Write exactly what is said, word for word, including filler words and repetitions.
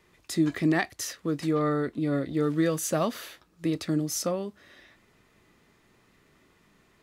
to connect with your, your, your real self, the eternal soul.